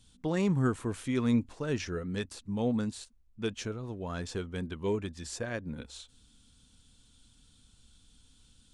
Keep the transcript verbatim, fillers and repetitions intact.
Blame her for feeling pleasure amidst moments that should otherwise have been devoted to sadness.